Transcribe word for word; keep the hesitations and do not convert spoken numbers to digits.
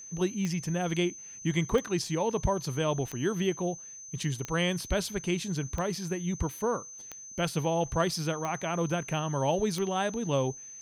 easy to navigate. You can quickly see all the parts available for your vehicle and choose the brand, specifications, and prices that you prefer. Best of all, prices at rock auto dot com are always reliably low,